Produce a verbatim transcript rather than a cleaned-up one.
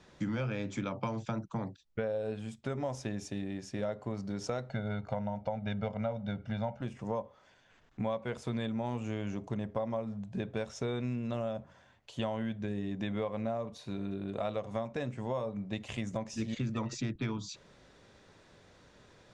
tu meurs et tu l'as pas en fin de compte. Ben, justement, c'est, c'est, c'est à cause de ça que qu'on entend des burn-out de plus en plus, tu vois. Moi, personnellement, je, je connais pas mal des personnes euh, qui ont eu des, des burn-out euh, à leur vingtaine, tu vois, des crises Des crises d'anxiété. d'anxiété aussi.